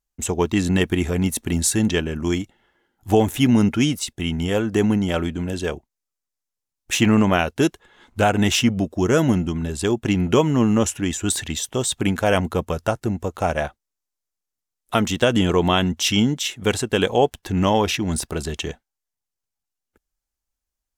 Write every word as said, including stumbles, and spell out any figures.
socotiți neprihăniți prin sângele Lui, vom fi mântuiți prin El de mânia lui Dumnezeu. Și nu numai atât, dar ne și bucurăm în Dumnezeu prin Domnul nostru Iisus Hristos, prin care am căpătat împăcarea. Am citat din Romani cinci, versetele opt, nouă și unsprezece.